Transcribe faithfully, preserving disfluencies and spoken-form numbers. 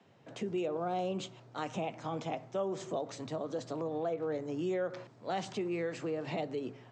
To be arranged. I can't contact those folks until just a little later in the year. Last two years we have had the